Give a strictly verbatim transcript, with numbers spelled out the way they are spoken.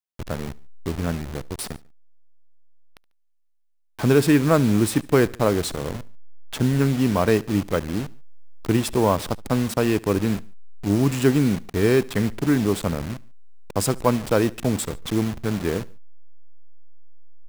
대단히 요긴한 일이라고 생각합니다. 하늘에서 일어난 루시퍼의 타락에서 천년기 말에 이르기까지 그리스도와 사탄 사이에 벌어진 우주적인 대쟁투를 묘사하는 다섯 관짜리 총서, 지금 현재